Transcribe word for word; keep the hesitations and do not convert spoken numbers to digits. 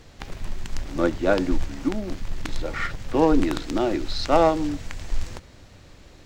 Но я люблю, за что не знаю сам,